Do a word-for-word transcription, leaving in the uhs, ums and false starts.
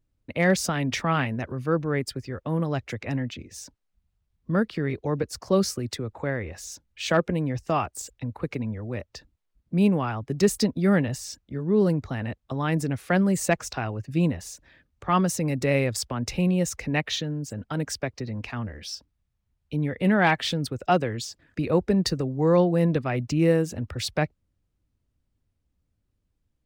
an air sign trine that reverberates with your own electric energies. Mercury orbits closely to Aquarius, sharpening your thoughts and quickening your wit. Meanwhile, the distant Uranus, your ruling planet, aligns in a friendly sextile with Venus, promising a day of spontaneous connections and unexpected encounters. In your interactions with others, be open to the whirlwind of ideas and perspectives.